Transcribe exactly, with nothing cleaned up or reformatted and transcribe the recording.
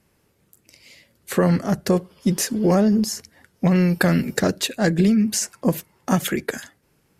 From atop its walls one can catch a glimpse of Africa.